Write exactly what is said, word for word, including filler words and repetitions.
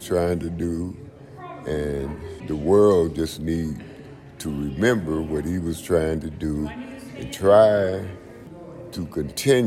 trying to do, and the world just need to remember what he was trying to do and try to continue